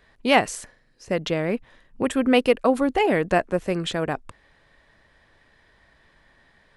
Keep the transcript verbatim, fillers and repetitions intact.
"Yes," said Jerry, "which would make it over there that the thing showed up."